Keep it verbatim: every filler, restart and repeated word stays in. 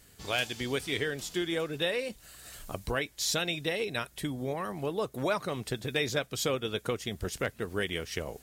Glad to be with you here in studio today. A bright, sunny day, not too warm. Well, look, welcome to today's episode of the Coaching Perspective Radio Show.